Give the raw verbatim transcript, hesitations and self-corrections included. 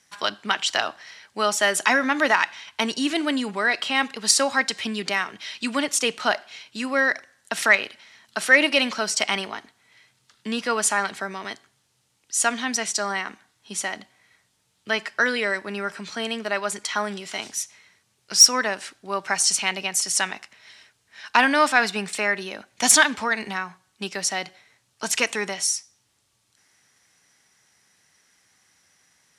much though. Will says, I remember that. And even when you were at camp, it was so hard to pin you down. You wouldn't stay put. You were afraid. Afraid of getting close to anyone. Nico was silent for a moment. Sometimes I still am, he said. Like earlier when you were complaining that I wasn't telling you things. Sort of, Will pressed his hand against his stomach. I don't know if I was being fair to you. That's not important now, Nico said. Let's get through this.